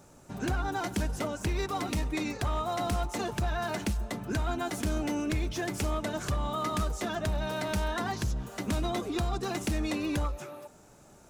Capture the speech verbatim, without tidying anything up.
لعنت به تو زیبای بی عاطفه، لعنت به اونی که تو به خاطرش منو یادت نمیاد.